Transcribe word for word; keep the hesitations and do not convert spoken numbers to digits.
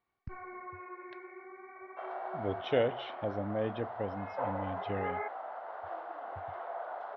The church has a major presence in Nigeria.